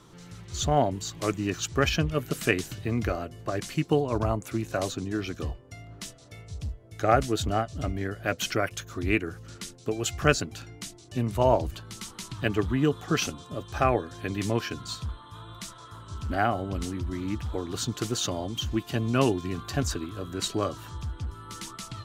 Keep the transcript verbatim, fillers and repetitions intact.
Psalms are the expression of the faith in God by people around three thousand years ago. God was not a mere abstract creator, but was present, involved, and a real person of power and emotions. Now, when we read or listen to the Psalms, we can know the intensity of this love.